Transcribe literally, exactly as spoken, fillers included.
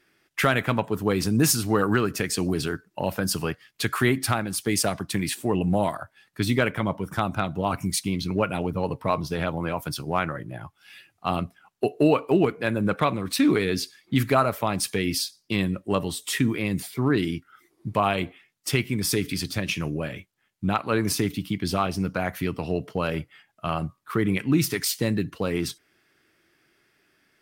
trying to come up with ways, and this is where it really takes a wizard offensively to create time and space opportunities for Lamar, because you got to come up with compound blocking schemes and whatnot with all the problems they have on the offensive line right now. Um, or, or, or and then the problem number two is you've got to find space in levels two and three by taking the safety's attention away, not letting the safety keep his eyes in the backfield the whole play, um, creating at least extended plays